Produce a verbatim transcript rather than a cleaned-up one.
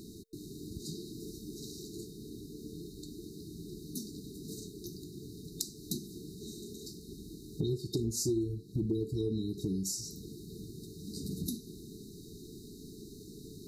As you can see, we both have my classes.